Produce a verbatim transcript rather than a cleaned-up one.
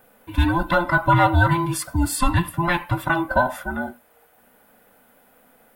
Ritenuto un capolavoro indiscusso del fumetto francofono.